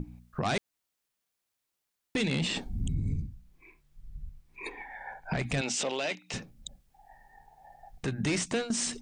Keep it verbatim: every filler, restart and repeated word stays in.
right? Finish. I can select the distance